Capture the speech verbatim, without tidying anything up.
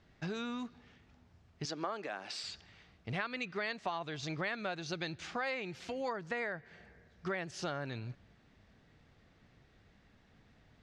Who is among us? And how many grandfathers and grandmothers have been praying for their grandson and